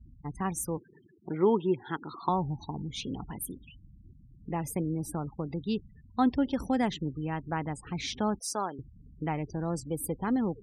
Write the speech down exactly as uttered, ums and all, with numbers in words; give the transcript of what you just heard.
نترس و روحی حق خواه و خاموشی ناپذیر. در سنین سالخوردگی آنطور که خودش میگوید بعد از هشتاد سال در اعتراض به ستم